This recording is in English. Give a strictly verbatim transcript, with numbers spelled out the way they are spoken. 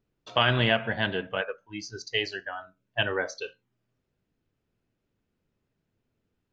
Finally apprehended by the police's taser gun and arrested.